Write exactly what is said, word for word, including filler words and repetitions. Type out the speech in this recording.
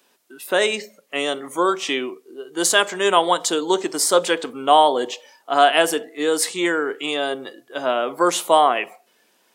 faith and virtue. This afternoon I want to look at the subject of knowledge uh, as it is here in uh, verse five.